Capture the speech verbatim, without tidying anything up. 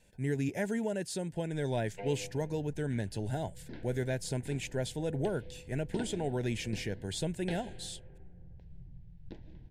Nearly everyone at some point in their life will struggle with their mental health, whether that's something stressful at work, in a personal relationship, or something else.